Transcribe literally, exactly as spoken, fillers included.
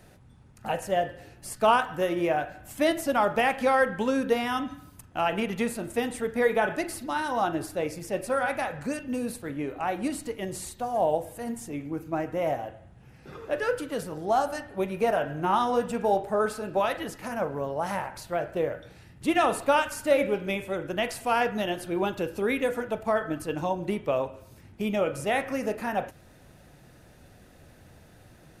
I said, Scott, the uh, fence in our backyard blew down. Uh, I need to do some fence repair. He got a big smile on his face. He said, sir, I got good news for you. I used to install fencing with my dad. Now, don't you just love it when you get a knowledgeable person? Boy, I just kind of relaxed right there. Do you know, Scott stayed with me for the next five minutes. We went to three different departments in Home Depot. He knew exactly the kind of